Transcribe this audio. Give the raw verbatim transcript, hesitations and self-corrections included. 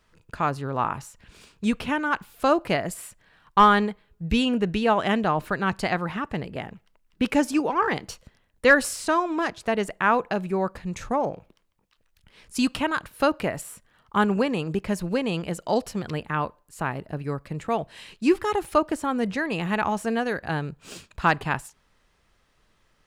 cause your loss. You cannot focus on being the be all end all for it not to ever happen again, because you aren't. There's so much that is out of your control. So you cannot focus on winning, because winning is ultimately outside of your control. You've got to focus on the journey. I had also another um, podcast